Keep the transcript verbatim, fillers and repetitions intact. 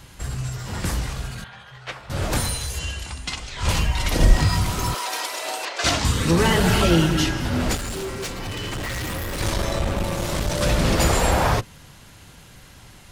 Rampage.